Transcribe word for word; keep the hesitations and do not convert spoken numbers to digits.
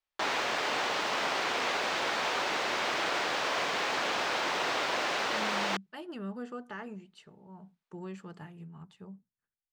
嗯，哎，你们会说打羽球哦，不会说打羽毛球。